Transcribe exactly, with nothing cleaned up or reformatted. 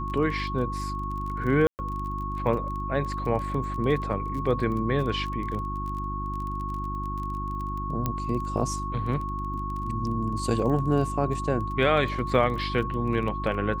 Durchschnittshöhe von eins Komma fünf Metern über dem Meeresspiegel. Okay, krass. Mhm. Soll ich auch noch eine Frage stellen? Ja, ich würde sagen, stell du mir noch deine letzte